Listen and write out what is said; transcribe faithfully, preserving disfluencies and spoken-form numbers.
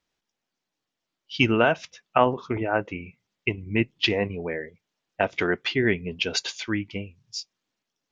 He left Al-Riyadi in mid-January, after appearing in just three games.